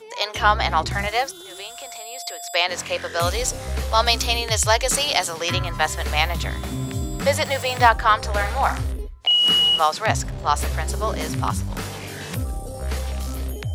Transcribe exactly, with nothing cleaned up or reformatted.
income and alternatives, Nuveen continues to expand its capabilities while maintaining its legacy as a leading investment manager. Visit Nuveen dot com to learn more. It involves risk. Loss of principal is possible.